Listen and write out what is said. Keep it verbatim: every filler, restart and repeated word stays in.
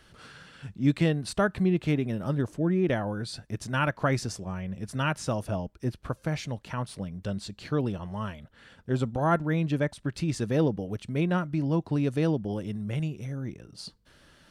You can start communicating in under forty-eight hours. It's not a crisis line. It's not self-help. It's professional counseling done securely online. There's a broad range of expertise available, which may not be locally available in many areas.